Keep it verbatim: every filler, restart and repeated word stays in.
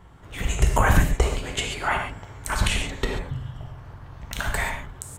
You need the Griffin thing, you right? That's what you need to do. Okay.